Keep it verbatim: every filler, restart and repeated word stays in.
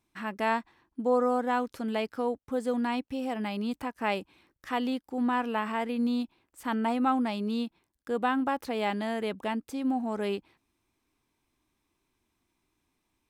हागा बर राव थुनलाइखौ फोजौनाय फेहेरनायनि थाखाय खाली कुमार लाहारीनि साननाय मावनायनि गोबां बाथ्रायानो रेबगान्थि महरै